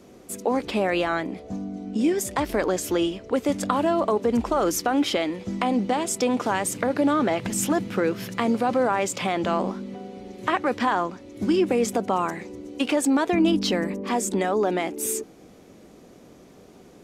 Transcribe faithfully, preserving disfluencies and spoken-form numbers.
or carry-on. Use effortlessly with its auto open-close function and best-in-class ergonomic, slip-proof, and rubberized handle. At Repel, we raise the bar because Mother Nature has no limits.